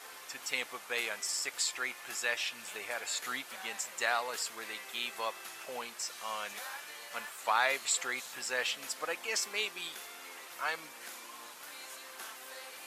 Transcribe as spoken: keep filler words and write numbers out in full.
to Tampa Bay on six straight possessions. They had a streak against Dallas where they gave up points on on five straight possessions. But I guess maybe I'm